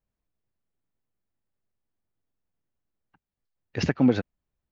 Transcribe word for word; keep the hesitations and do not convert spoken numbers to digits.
Esta conversación